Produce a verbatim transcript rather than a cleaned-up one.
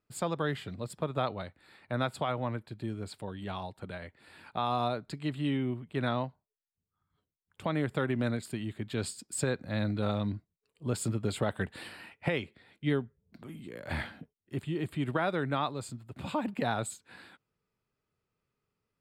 celebration. Let's put it that way. And that's why I wanted to do this for y'all today, uh, to give you, you know, twenty or thirty minutes that you could just sit and um, listen to this record. Hey, you're, if you, if you'd rather not listen to the podcast,